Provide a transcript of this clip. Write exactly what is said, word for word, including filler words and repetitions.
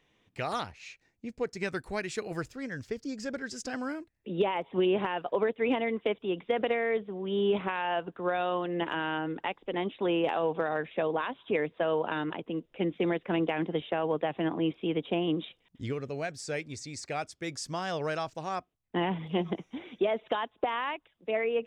Gosh, you've put together quite a show. Over three hundred fifty exhibitors this time around? Yes, we have over three hundred fifty exhibitors. We have grown um, exponentially over our show last year. So um, I think consumers coming down to the show will definitely see the change. You go to the website and you see Scott's big smile right off the hop. Yes, Scott's back. Very